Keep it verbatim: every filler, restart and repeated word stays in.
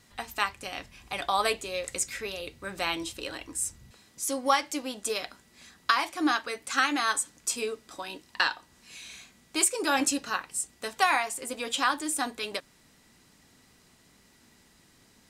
effective, and all they do is create revenge feelings. So what do we do? I've come up with timeouts two point oh. This can go in two parts. The first is if your child does something that